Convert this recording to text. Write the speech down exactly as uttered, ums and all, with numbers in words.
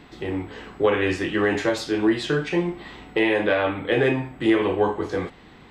in what it is that you're interested in researching, and um, and then being able to work with them.